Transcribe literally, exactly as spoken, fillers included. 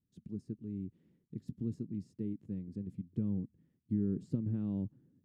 explicitly explicitly state things, and if you don't, you're somehow